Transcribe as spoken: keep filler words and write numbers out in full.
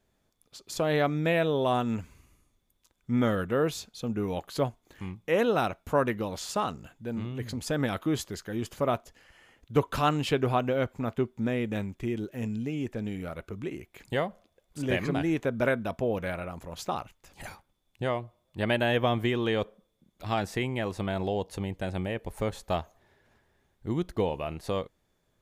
säga mellan Murders, som du också, mm. eller Prodigal Son, den mm. liksom semiakustiska, just för att då kanske du hade öppnat upp Maiden till en lite nyare publik. Ja, stämmer. Liksom lite bredda på det redan från start. Ja, ja. Jag menar, är man villig att ha en singel som är en låt som inte ens är med på första utgåvan, så